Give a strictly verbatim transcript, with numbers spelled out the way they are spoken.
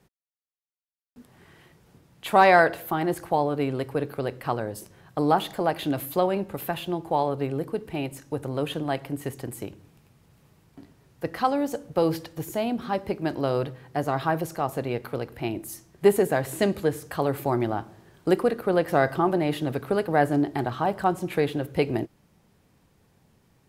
Tri-Art Finest Quality Liquid Acrylic Colors, a lush collection of flowing professional quality liquid paints with a lotion-like consistency. The colors boast the same high pigment load as our high viscosity acrylic paints. This is our simplest color formula. Liquid acrylics are a combination of acrylic resin and a high concentration of pigment.